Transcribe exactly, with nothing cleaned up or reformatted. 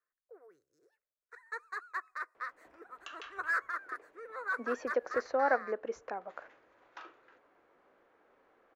десять аксессуаров для приставок.